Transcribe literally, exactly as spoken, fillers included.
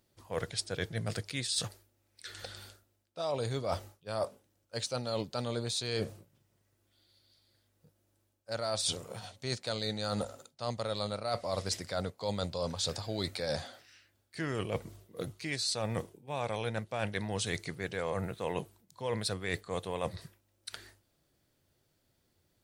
orkesteri nimeltä Kissa. Tää oli hyvä. Ja eikö tänne, ollut, tänne oli vissiin eräs pitkän linjan tamperelainen rap-artisti käynyt kommentoimassa, että huikee. Kyllä. Kissan vaarallinen bändin musiikkivideo on nyt ollut kolmisen viikkoa tuolla